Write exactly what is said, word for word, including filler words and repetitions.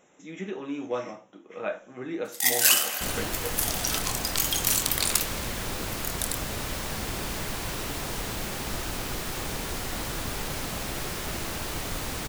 usually only one or two, like really a small group of friends that